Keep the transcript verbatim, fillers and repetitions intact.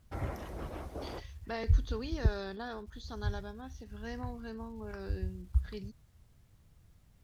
Bah écoute, oui, euh, là en plus en Alabama, c'est vraiment vraiment euh, prédit.